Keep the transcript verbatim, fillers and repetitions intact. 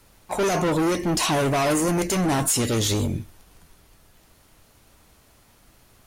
kollaborierten teilweise mit dem Naziregime.